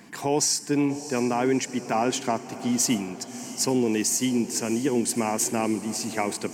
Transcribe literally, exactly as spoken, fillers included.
Kosten der neuen Spitalstrategie sind, sondern es sind Sanierungsmaßnahmen, die sich aus der